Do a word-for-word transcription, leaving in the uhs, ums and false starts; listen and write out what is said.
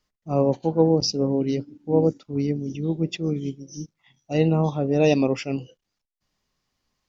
Aba bakobwa bose bahuriye ku kuba batuye mu gihugu cy'u Bubiligi ari naho habera aya marushanwa